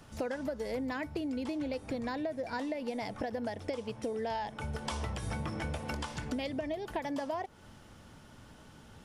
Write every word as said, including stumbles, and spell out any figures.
தொடர்வது நாட்டின் நிதிநிலைக்கு நல்லது அல்ல என பிரதமர் தெரிவித்துள்ளார். மெல்பர்னில் கடந்த வாரம்